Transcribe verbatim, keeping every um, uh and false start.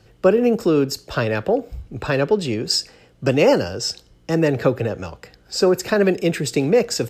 but it includes pineapple, pineapple juice, bananas, and then coconut milk. So it's kind of an interesting mix of